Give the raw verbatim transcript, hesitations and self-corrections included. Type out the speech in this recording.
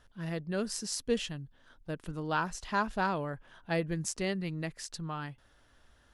I had no suspicion that for the last half hour I had been standing next to my